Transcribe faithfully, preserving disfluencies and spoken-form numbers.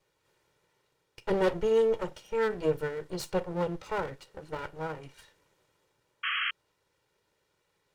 and that being a caregiver is but one part of that life.